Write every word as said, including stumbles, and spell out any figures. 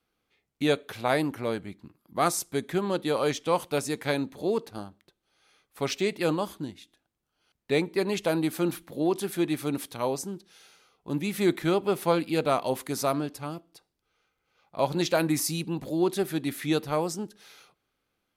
Ihr Kleingläubigen, was bekümmert ihr euch doch, dass ihr kein Brot habt? Versteht ihr noch nicht? Denkt ihr nicht an die fünf Brote für die fünftausend und wie viel Körbe voll ihr da aufgesammelt habt? Auch nicht an die sieben Brote für die viertausend